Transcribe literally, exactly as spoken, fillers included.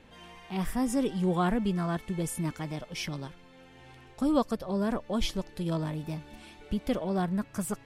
Ә хәзер югары биналар түбәсенә кадәр очалар. Кай вакыт алар ачлык тоялар иде. Питер аларны кызык